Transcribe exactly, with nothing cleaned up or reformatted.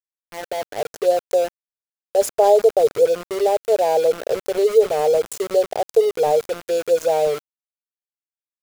Adam erklärte, dass beide bei ihren bilateralen und regionalen Zielen auf dem gleichen Wege seien.